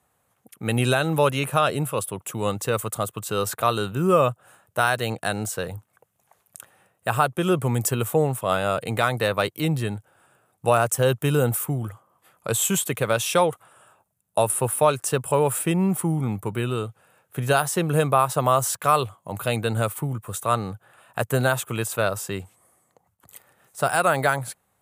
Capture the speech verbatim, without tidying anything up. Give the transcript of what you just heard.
Men i lande, hvor de ikke har infrastrukturen til at få transporteret skraldet videre, der er det en anden sag. Jeg har et billede på min telefon fra en gang, da jeg var i Indien, hvor jeg har taget et billede af en fugl. Og jeg synes, det kan være sjovt at få folk til at prøve at finde fuglen på billedet. Fordi der er simpelthen bare så meget skrald omkring den her fugl på stranden, at den er sgu lidt svær at se. Så er der engang